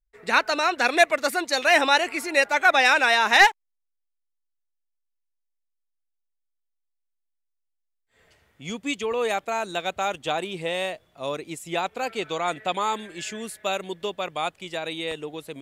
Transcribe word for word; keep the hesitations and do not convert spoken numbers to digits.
जहां तमाम धरने प्रदर्शन चल रहे हैं, हमारे किसी नेता का बयान आया है यूपी जोड़ो यात्रा लगातार जारी है और इस यात्रा के दौरान तमाम इश्यूज पर, मुद्दों पर बात की जा रही है, लोगों से